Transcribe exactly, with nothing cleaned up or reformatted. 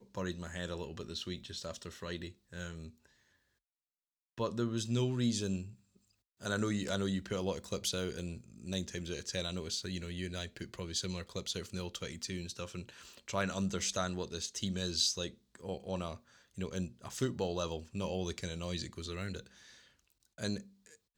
buried my head a little bit this week just after Friday. Um, but there was no reason, and I know you I know you put a lot of clips out, and nine times out of ten I noticed that, you know, you and I put probably similar clips out from the old twenty-two and stuff, and try and understand what this team is like on a, you know, in a football level, not all the kind of noise that goes around it. And